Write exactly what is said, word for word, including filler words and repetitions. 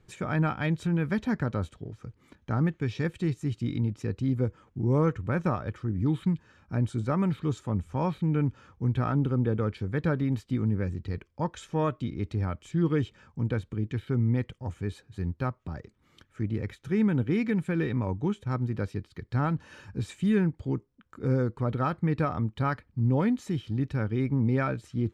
für eine einzelne Wetterkatastrophe. Damit beschäftigt sich die Initiative World Weather Attribution, ein Zusammenschluss von Forschenden, unter anderem der Deutsche Wetterdienst, die Universität Oxford, die E T H Zürich und das britische Met Office sind dabei. Für die extremen Regenfälle im August haben sie das jetzt getan. Es fielen pro äh, Quadratmeter am Tag neunzig Liter Regen, mehr als je